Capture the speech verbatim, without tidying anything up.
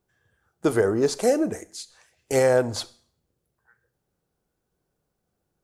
the various candidates. And